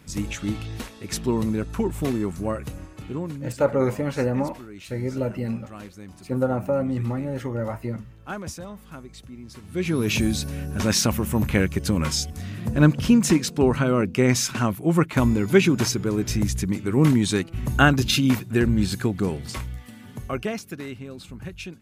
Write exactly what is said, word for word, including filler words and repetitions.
each week, exploring their portfolio of work. Esta producción se llamó Seguir latiendo, siendo lanzada el mismo año de su grabación. I myself have experience of visual issues as I suffer from keratoconus, and I'm keen to explore how our guests have overcome their visual disabilities to make their own music and achieve their musical goals. Our guest today hails from Hitchin